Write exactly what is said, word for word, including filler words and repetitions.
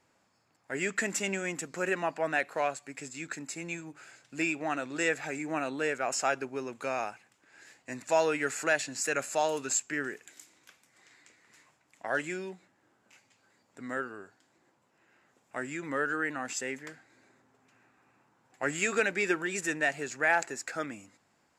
Are you continuing to put him up on that cross because you continually want to live how you want to live outside the will of God and follow your flesh instead of follow the Spirit? Are you the murderer? Are you murdering our Savior? Are you going to be the reason that his wrath is coming?